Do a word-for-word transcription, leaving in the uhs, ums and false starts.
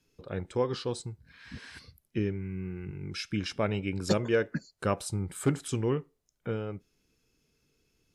Hat ein Tor geschossen. Im Spiel Spanien gegen Sambia gab es ein fünf zu null. Äh,